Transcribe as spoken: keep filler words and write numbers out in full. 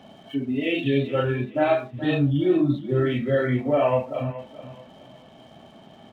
to the ages, but it's not been used very, very well.